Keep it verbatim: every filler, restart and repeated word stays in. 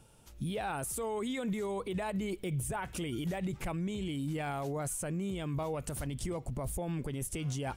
Yeah, so hiyo ndio idadi exactly, idadi kamili ya wasanii ambao watafanikiwa kuperform kwenye stage ya